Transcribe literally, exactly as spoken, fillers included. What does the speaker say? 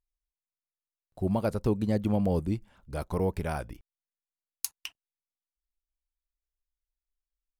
kuma gatatũ nginya Jumamothi ngakorwo kĩrathi.